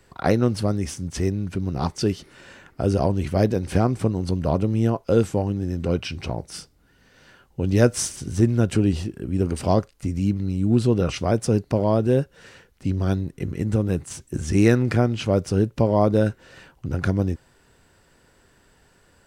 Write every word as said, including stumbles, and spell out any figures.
einundzwanzigsten zehnten fünfundachtzig, also auch nicht weit entfernt von unserem Datum hier, elf Wochen in den deutschen Charts. Und jetzt sind natürlich wieder gefragt die lieben User der Schweizer Hitparade, die man im Internet sehen kann, Schweizer Hitparade, und dann kann man den